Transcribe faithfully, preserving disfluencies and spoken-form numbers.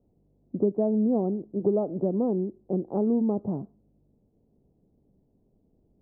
jajangmyeon, gulab jamun, and alu matar.